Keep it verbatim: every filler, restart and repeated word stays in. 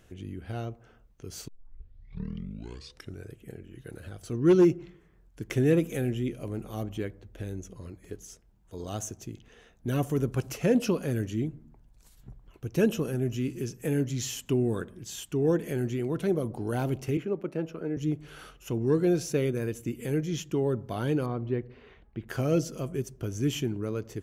you have, the less kinetic energy you're going to have. So really, the kinetic energy of an object depends on its velocity. Now for the potential energy, potential energy is energy stored. It's stored energy, and we're talking about gravitational potential energy. So we're going to say that it's the energy stored by an object because of its position relative